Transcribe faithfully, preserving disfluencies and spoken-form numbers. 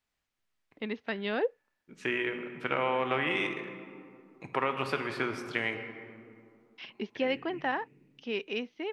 ¿En español? Sí, pero lo vi por otro servicio de streaming. Es que ha de Y cuenta que ese